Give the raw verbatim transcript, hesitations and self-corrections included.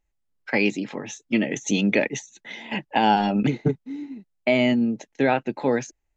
crazy for, you know, seeing ghosts. Um, and throughout the course